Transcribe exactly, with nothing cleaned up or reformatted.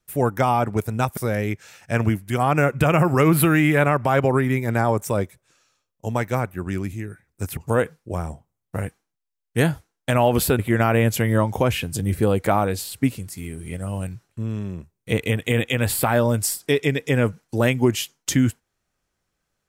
for God with enough to say, and we've done our, done our rosary and our Bible reading, and now it's like, oh my God, you're really here. That's right. Wow. Right. Yeah. And all of a sudden you're not answering your own questions, and you feel like God is speaking to you, you know, and mm. in, in, in a silence, in, in a language too